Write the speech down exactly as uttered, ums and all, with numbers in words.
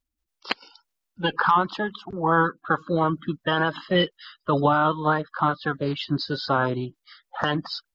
The concerts were performed to benefit the Wildlife Conservation Society, hence